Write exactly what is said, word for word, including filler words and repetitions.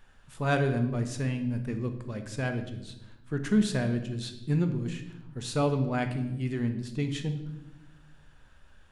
flatter them by saying that they look like savages. For true savages in the bush are seldom lacking either in distinction